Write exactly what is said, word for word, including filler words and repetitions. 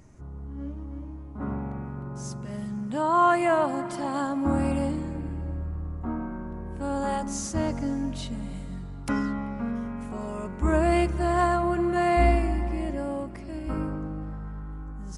Spend all your time waiting for that second chance, for a break that would make